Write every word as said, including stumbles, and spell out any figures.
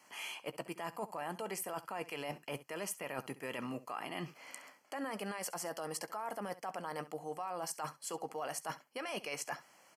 että pitää koko ajan todistella kaikille, ettei ole stereotypioiden mukainen. Tänäänkin naisasiatoimisto Kaartamo ja Tapanainen puhuu vallasta, sukupuolesta ja meikeistä.